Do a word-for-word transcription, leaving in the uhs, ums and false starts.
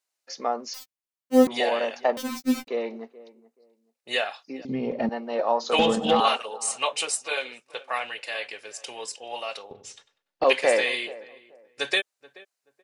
six months more yeah, attention seeking. Yeah. Excuse me, and then they also towards all not... adults, not just um, the primary caregivers, towards all adults. Okay. Because they, okay. The, the, the,